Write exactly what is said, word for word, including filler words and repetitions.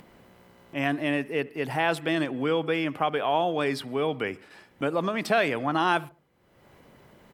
And, and it, it, it has been, it will be, and probably always will be. But let me tell you, when I've